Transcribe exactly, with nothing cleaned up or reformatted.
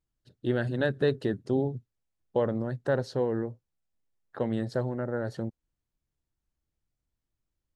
Imagínate que tú, por no estar solo, comienzas una relación